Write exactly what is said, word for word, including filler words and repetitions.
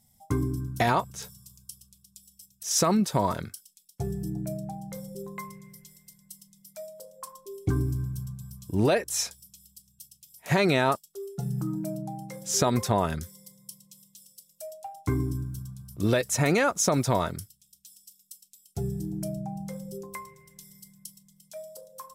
Out, sometime. Let's hang out sometime. Let's hang out sometime.